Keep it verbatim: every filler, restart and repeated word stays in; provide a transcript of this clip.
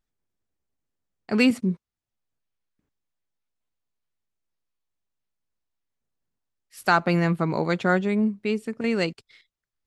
At least stopping them from overcharging, basically. Like